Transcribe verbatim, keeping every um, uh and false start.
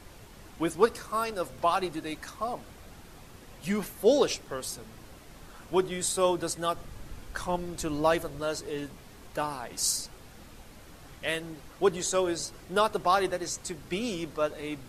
With what kind of body do they come? You foolish person. What you sow does not come to life unless it dies. And what you sow is not the body that is to be, but a